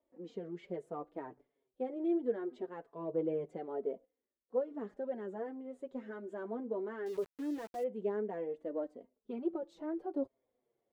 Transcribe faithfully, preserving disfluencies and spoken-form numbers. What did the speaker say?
میشه روش حساب کرد. یعنی نمیدونم چقدر قابل اعتماده. گاهی وقتا به نظرم میرسه که همزمان با من با چند نفر دیگه هم در ارتباطه. یعنی با چند تا دختر